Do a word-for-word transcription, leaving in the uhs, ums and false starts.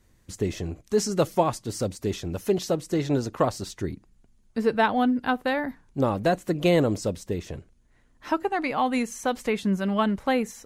station. This is the Foster substation. The Finch substation is across the street. Is it that one out there? No, that's the Ganem substation. How can there be all these substations in one place